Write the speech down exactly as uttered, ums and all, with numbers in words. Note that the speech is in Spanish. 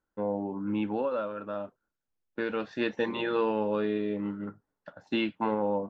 como mi boda, ¿verdad? Pero sí he tenido em, así como